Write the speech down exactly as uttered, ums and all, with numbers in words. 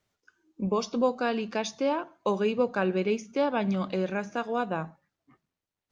Bost bokal ikastea hogei bokal bereiztea baino errazagoa da.